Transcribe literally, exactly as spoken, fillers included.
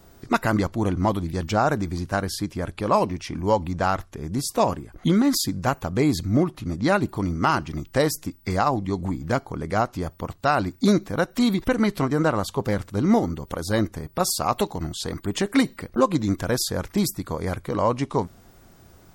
Ma cambia pure il modo di viaggiare e di visitare siti archeologici, luoghi d'arte e di storia. Immensi database multimediali con immagini, testi e audioguida collegati a portali interattivi permettono di andare alla scoperta del mondo, presente e passato, con un semplice click. Luoghi di interesse artistico e archeologico